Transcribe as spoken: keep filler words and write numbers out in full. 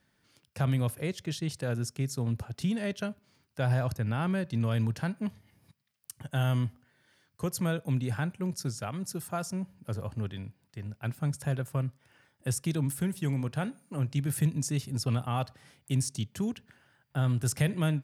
Coming-of-Age-Geschichte, also es geht so um ein paar Teenager, daher auch der Name, die neuen Mutanten. Ähm, kurz mal, um die Handlung zusammenzufassen, also auch nur den, den Anfangsteil davon. Es geht um fünf junge Mutanten und die befinden sich in so einer Art Institut. Ähm, das kennt man,